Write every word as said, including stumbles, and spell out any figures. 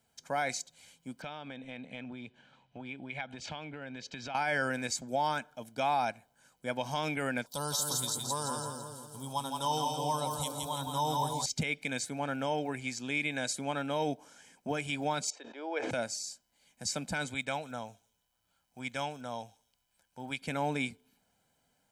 Christ, you come and, and, and we, we, we have this hunger and this desire and this want of God. We have a hunger and a thirst for His Word. And we want to know more of Him. We want to know where He's taking us. We want to know where He's leading us. We want to know what He wants to do with us. And sometimes we don't know. We don't know. But we can only